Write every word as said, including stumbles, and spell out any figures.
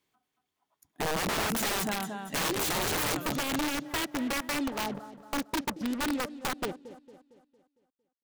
जीवन